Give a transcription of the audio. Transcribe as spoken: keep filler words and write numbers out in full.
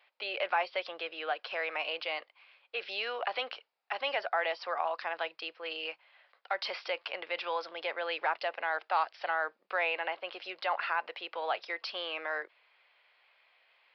the advice I can give you, like Carrie, my agent, if you, I think, I think as artists, we're all kind of like deeply artistic individuals, and we get really wrapped up in our thoughts and our brain. And I think if you don't have the people like your team or